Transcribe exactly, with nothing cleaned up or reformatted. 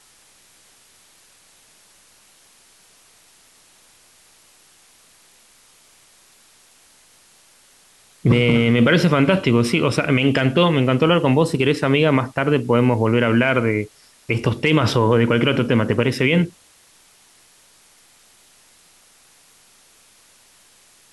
Me, me parece fantástico, sí. O sea, me encantó, me encantó hablar con vos. Si querés, amiga, más tarde podemos volver a hablar de, de estos temas o de cualquier otro tema. ¿Te parece bien?